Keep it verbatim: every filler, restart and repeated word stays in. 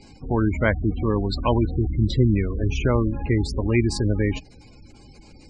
Porter's Factory Tour was always to continue and showcase the latest innovation.